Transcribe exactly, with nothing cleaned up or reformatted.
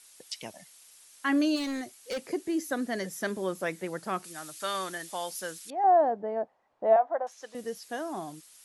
together? I mean, it could be something as simple as like they were talking on the phone and Paul says, yeah, they they offered us to do this film.